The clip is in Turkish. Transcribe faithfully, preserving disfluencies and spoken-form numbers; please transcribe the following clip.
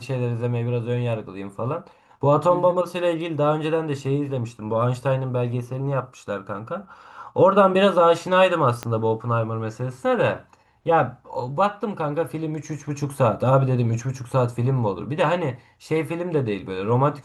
şeyler izlemeye biraz ön yargılıyım falan. Bu Hı atom hı. bombasıyla ilgili daha önceden de şey izlemiştim. Bu Einstein'ın belgeselini yapmışlar kanka. Oradan biraz aşinaydım aslında bu Oppenheimer meselesine de. Ya o- baktım kanka film üç üç buçuk saat. Abi dedim üç buçuk saat film mi olur? Bir de hani şey film de değil böyle romantik